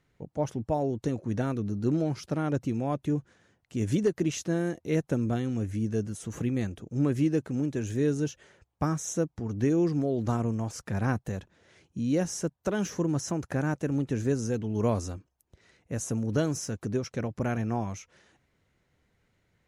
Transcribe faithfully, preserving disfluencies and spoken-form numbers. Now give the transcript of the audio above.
O apóstolo Paulo tem o cuidado de demonstrar a Timóteo que a vida cristã é também uma vida de sofrimento, uma vida que muitas vezes passa por Deus moldar o nosso caráter. E essa transformação de caráter muitas vezes é dolorosa. Essa mudança que Deus quer operar em nós